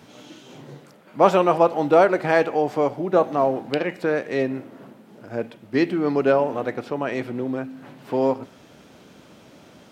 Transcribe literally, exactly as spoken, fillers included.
was er nog wat onduidelijkheid over hoe dat nou werkte in het Betuwe-model, laat ik het zo maar even noemen, voor